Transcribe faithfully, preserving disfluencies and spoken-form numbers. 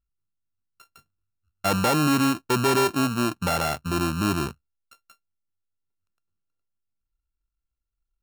Ọdọ mmiri obere ugwu gbara gburugburu.